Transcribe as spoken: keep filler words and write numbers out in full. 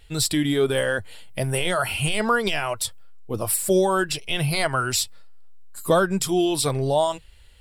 in the studio there, and they are hammering out with a forge and hammers, garden tools and long